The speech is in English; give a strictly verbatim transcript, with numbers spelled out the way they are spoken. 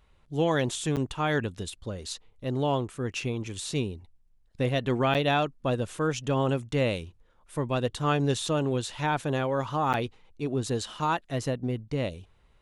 Lawrence soon tired of this place and longed for a change of scene. They had to ride out by the first dawn of day, for by the time the sun was half an hour high, it was as hot as at midday.